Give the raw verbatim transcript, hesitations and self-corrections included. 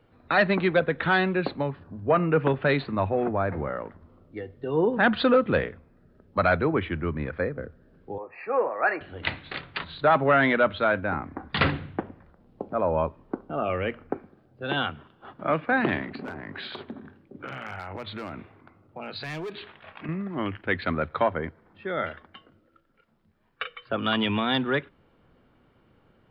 I think you've got the kindest, most wonderful face in the whole wide world. You do? Absolutely. But I do wish you'd do me a favor. Well, sure, anything. Stop wearing it upside down. Hello, Walt. Hello, Rick. Sit down. Oh, thanks, thanks. Uh, what's doing? Want a sandwich? Mm, I'll take some of that coffee. Sure. Something on your mind, Rick?